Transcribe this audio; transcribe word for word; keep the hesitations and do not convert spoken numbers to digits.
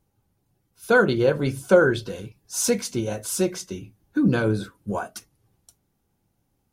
Thirty every Thursday, sixty at sixty, who knows what?